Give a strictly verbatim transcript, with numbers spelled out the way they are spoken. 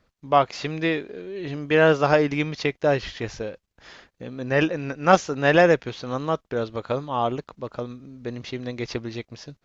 Bak şimdi, e, şimdi biraz daha ilgimi çekti açıkçası. E, nel- n- nasıl neler yapıyorsun? Anlat biraz bakalım. Ağırlık bakalım benim şeyimden geçebilecek misin?